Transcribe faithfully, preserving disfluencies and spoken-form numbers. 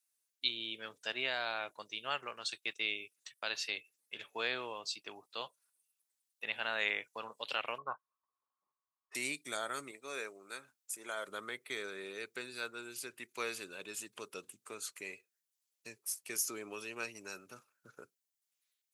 y me gustaría continuarlo. No sé qué te, te parece el juego, si te gustó. ¿Tenés ganas de jugar un- otra ronda? Sí, claro, amigo, de una. Sí, la verdad me quedé pensando en ese tipo de escenarios hipotéticos que, que estuvimos imaginando.